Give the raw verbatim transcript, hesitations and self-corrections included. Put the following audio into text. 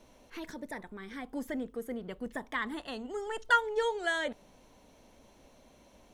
ให้เขาไปจัดดอกไม้ให้กูสนิทกูสนิทเดี๋ยวกูจัดการให้เองมึงไม่ต้องยุ่งเลย